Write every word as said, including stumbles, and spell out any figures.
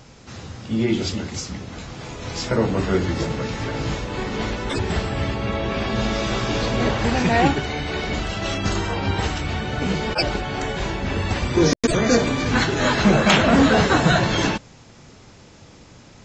이해해 줬으면 좋겠습니다. 새로운 걸 보여드리기 위한 거니까. 그런가요?